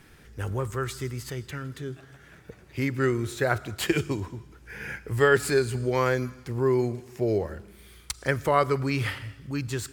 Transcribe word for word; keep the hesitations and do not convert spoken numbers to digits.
Now, what verse did he say turn to? Hebrews chapter two, verses one through four. And Father, we we just